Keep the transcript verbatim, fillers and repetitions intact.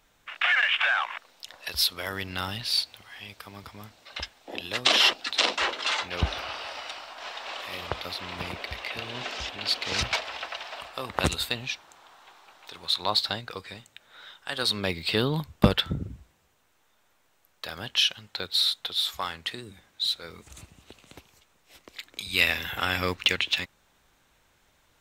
Finish them. It's very nice. Hey, come on, come on. Reload. Nope. Okay, doesn't make a kill in this game. Oh, battle is finished. That was the last tank, okay. It doesn't make a kill, but damage, and that's that's fine too. So yeah, I hope the other tank